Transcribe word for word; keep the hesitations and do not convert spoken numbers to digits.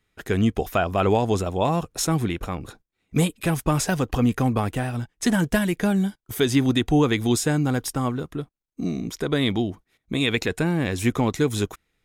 reconnu pour faire valoir vos avoirs sans vous les prendre. Mais quand vous pensez à votre premier compte bancaire, tu sais, dans le temps à l'école, là, vous faisiez vos dépôts avec vos scènes dans la petite enveloppe. Là. Hum, c'était bien beau. Mais avec le temps, ce vieux compte-là vous a coûté